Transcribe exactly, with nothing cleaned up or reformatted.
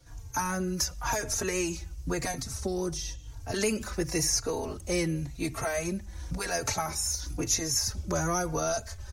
and hopefully we're going to forge a link with this school in Ukraine, Willow Class, which is where I work,